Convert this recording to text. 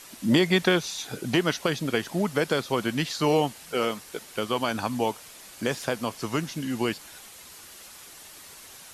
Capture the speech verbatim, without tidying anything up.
Mir geht es dementsprechend recht gut. Wetter ist heute nicht so. Äh, der Sommer in Hamburg lässt halt noch zu wünschen übrig.